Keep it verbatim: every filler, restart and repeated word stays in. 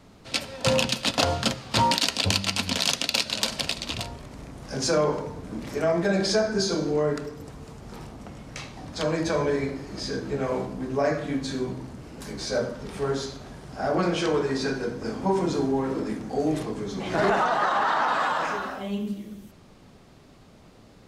And so, you know, I'm going to accept this award. Tony told me, he said, you know, we'd like you to accept the first, I wasn't sure whether he said that the Hoofers Award or the Old Hoofers Award. Thank you.